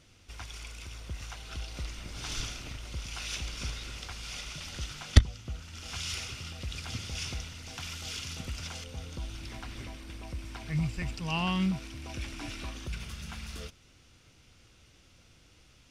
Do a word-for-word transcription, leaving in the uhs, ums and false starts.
Making six long.